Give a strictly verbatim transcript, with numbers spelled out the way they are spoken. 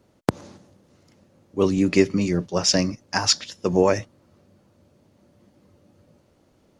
"Will you give me your blessing?" asked the boy.